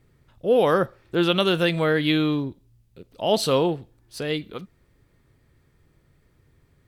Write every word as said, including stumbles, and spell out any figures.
Or there's another thing where you also say,